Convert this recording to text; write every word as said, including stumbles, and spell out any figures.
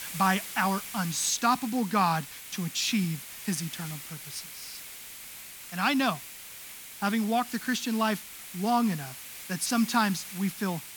by our unstoppable God to achieve his eternal purposes. And I know, having walked the Christian life long enough, that sometimes we feel